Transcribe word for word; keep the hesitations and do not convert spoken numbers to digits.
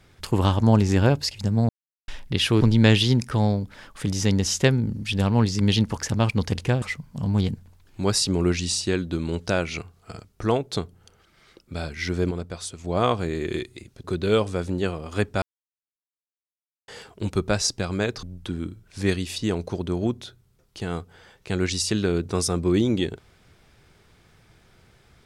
On trouve rarement les erreurs, parce qu'évidemment, les choses qu'on imagine quand on fait le design d'un système, généralement, on les imagine pour que ça marche dans tel cas, en moyenne. Moi, si mon logiciel de montage euh, plante, bah, je vais m'en apercevoir et, et le codeur va venir réparer. On ne peut pas se permettre de vérifier en cours de route qu'un, qu'un logiciel dans un Boeing